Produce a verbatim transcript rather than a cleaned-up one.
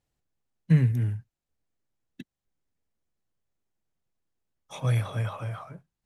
うんうん。はいはいはいはい。